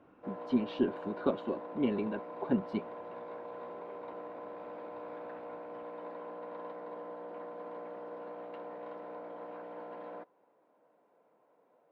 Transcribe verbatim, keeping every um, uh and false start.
已经是福特所面临的困境。